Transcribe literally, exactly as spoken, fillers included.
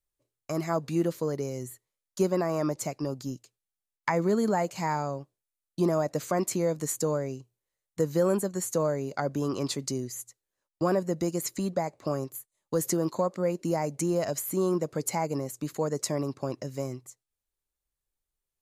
and how beautiful it is, given I am a techno geek. I really like how, you know, at the frontier of the story, the villains of the story are being introduced. One of the biggest feedback points was to incorporate the idea of seeing the protagonist before the turning point event.